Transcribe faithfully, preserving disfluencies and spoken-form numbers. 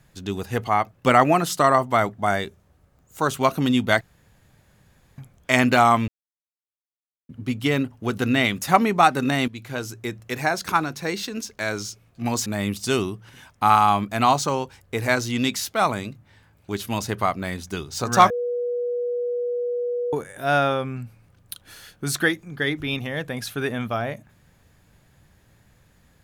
to do with hip-hop. But I want to start off by, by first welcoming you back and um, begin with the name. Tell me about the name because it, it has connotations, as most names do, um, and also it has a unique spelling, which most hip-hop names do. So talk. Right. Um, it was great, great being here. Thanks for the invite.